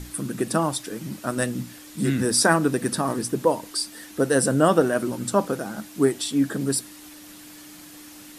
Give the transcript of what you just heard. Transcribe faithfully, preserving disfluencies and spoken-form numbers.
from the guitar string, and then you, mm. the sound of the guitar is the box. But there's another level on top of that, which you can res-